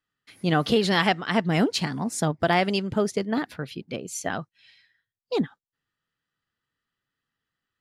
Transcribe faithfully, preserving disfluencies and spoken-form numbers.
you know, occasionally I have, I have my own channel. So, but I haven't even posted in that for a few days. So, you know.